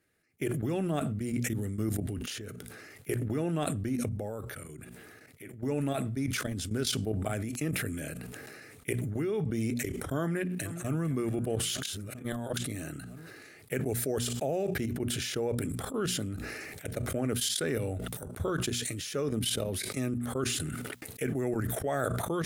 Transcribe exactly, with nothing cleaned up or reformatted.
It will not be a removable chip. It will not be a barcode. It will not be transmissible by the internet. It will be a permanent and unremovable skin on our skin. It will force all people to show up in person at the point of sale or purchase and show themselves in person. It will require personal